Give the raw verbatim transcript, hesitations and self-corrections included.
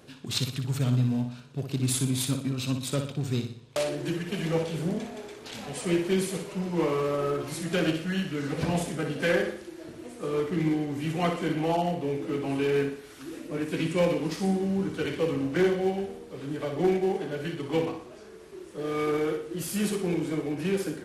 au chef du gouvernement pour que des solutions urgentes soient trouvées. Les députés du Nord Kivu ont souhaité surtout euh, discuter avec lui de l'urgence humanitaire euh, que nous vivons actuellement donc, dans, les, dans les territoires de Rutshuru, le territoire de Lubero, de Nyiragongo et la ville de Goma. Euh, ici, ce que nous aimerons dire, c'est